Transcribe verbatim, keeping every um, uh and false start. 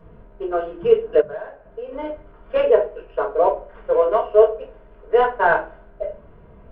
κοινωνικής πλευράς είναι και για τους ανθρώπους, το γεγονός ότι δεν θα